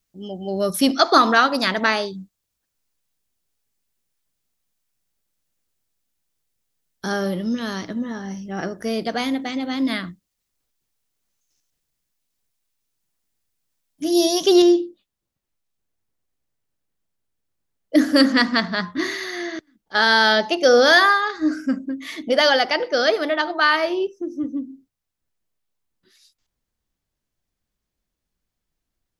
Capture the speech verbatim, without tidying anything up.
một, một phim Úc không đó, cái nhà nó bay. Ờ đúng rồi, đúng rồi, rồi ok, đáp án đáp án đáp án nào? Cái gì cái gì? Ờ, cái cửa. Người ta gọi là cánh cửa nhưng mà nó đâu có bay.